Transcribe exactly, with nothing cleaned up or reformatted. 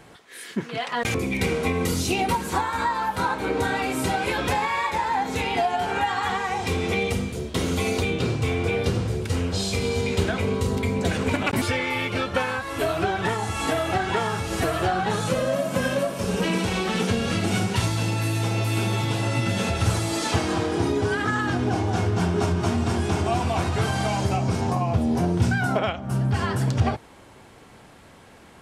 Yeah. And she was hard on the money, so you better treat her right. No. Say goodbye. No, no, no, no, no, no, no, no. Oh my good God, that was hard.